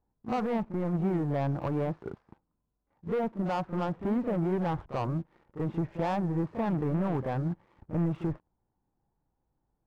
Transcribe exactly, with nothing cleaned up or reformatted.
Vad vet vi om julen och Jesus? Vet ni varför man firar julafton den tjugofjärde december i Norden, men den tjugofjärde